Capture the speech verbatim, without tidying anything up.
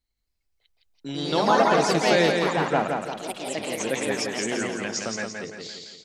No me parece fue. Mira que se viene honestamente.